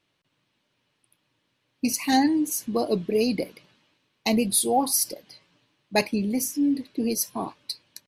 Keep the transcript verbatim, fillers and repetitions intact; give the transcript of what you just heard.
His hands were abraded and exhausted, but he listened to his heart.